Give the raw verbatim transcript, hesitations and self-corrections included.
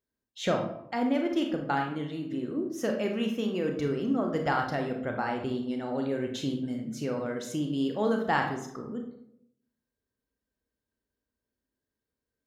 Sure. I never take a binary view. So everything you're doing, all the data you're providing, you know, all your achievements, your C V, all of that is good.